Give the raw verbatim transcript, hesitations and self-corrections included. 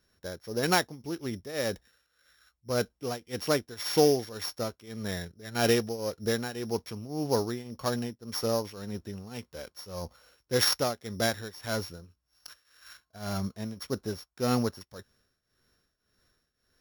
that. So they're not completely dead, but like it's like their souls are stuck in there. They're not able they're not able to move or reincarnate themselves or anything like that. So they're stuck, and Bad Hurts has them. Um, and it's with this gun with this part.